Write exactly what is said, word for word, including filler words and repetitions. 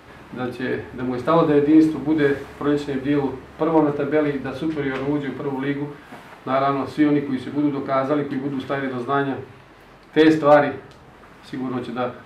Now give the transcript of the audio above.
da će, da mu je stalo da jedinstvo bude u prvenstvenom dijelu prvo na tabeli, da superiorno uđe u prvu ligu. Naravno, svi oni koji se budu dokazali, koji budu stavili do znanja te stvari, sigurno će da